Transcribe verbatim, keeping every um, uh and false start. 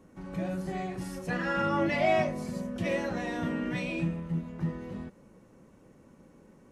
'Cause this town is killing